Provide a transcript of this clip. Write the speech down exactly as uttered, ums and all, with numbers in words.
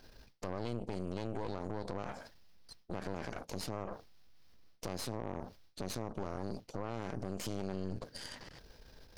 แต่ว่าเล่นเป็นเล่นรวดล้างรวดแต่ว่าหลักๆจะชอบจะชอบจะชอบล้างเพราะว่าบางทีมัน